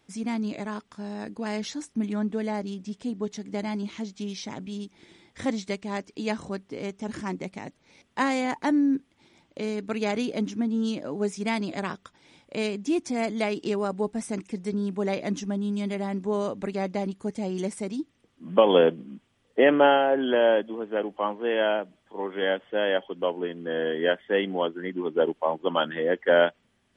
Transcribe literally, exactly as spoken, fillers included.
زیرانی عێراق گوایە شەست ملیۆن دۆلاری دیکەی بۆ چەکدەرانی حەجی شعبی خرج دەکات یاخود تەرخان دەکات. ئایا ئەم بڕیارەی ئەنجومەنی وەزیرانی عێراق دێتە لای ئێوە بۆ پەسەندکردنی بۆ لای ئەنجومەنی نوێنەران بۆ بڕیاردانی کۆتایی لەسەری؟ بەڵێ، ئێمە لە دوو هەزار و پانزەیە پرۆژە یاسا یاخود با بڵێن یاسای موازنەی دوو هەزار و پانزەمان هەیە کە